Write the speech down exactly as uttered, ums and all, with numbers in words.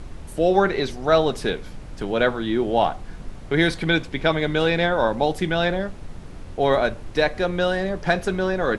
Forward is relative to whatever you want. Who here is committed to becoming a millionaire or a multimillionaire? Or a decamillionaire, pentamillionaire, or a